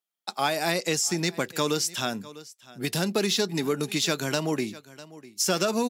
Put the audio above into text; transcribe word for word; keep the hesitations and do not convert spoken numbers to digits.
I I S C ने पटकावलं स्थान. विधान परिषद निवडणुकीच्या घडामोडी. सदाभाऊ